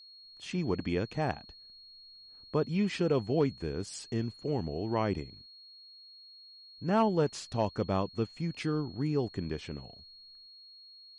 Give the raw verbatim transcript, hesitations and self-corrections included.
She would be a cat. But you should avoid this in formal writing. Now let's talk about the future real conditional.